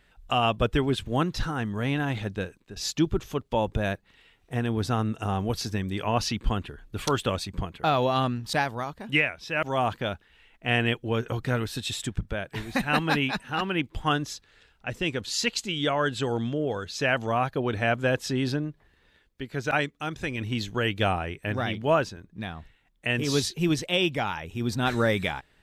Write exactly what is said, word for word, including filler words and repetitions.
Uh, but there was one time Ray and I had the, the stupid football bet, and it was on, um, what's his name, the Aussie punter, the first Aussie punter. Oh, um, Sav Rocca? Yeah, Sav Rocca. And it was, oh, God, it was such a stupid bet. It was how many how many punts, I think of sixty yards or more, Sav Rocca would have that season. Because I, I'm thinking he's Ray Guy, and right. he wasn't. No. And he was he was a guy. He was not Ray Guy.